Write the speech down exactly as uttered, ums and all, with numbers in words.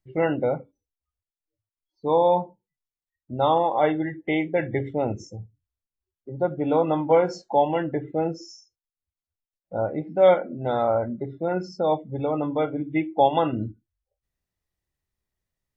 different. So now I will take the difference. If the below numbers common difference, uh, if the uh, difference of below number will be common,